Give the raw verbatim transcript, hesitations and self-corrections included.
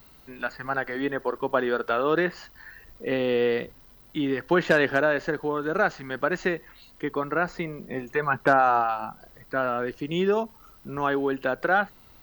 la semana que viene por Copa Libertadores, eh, y después ya dejará de ser jugador de Racing. Me parece que con Racing el tema está, está definido, no hay vuelta atrás.